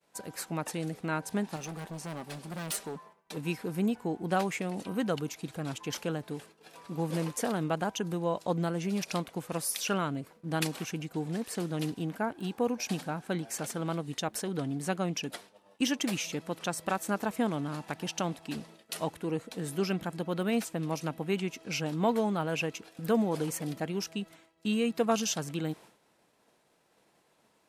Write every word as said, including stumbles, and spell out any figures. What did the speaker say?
ekshumacyjnych na cmentarzu garnizonowym w Gdańsku. W ich wyniku udało się wydobyć kilkanaście szkieletów. Głównym celem badaczy było odnalezienie szczątków rozstrzelanych Danuty Siedzikówny, pseudonim Inka, i porucznika Feliksa Selmanowicza, pseudonim Zagończyk. I rzeczywiście podczas prac natrafiono na takie szczątki, o których z dużym prawdopodobieństwem można powiedzieć, że mogą należeć do młodej sanitariuszki i jej towarzysza z Wileńskiego.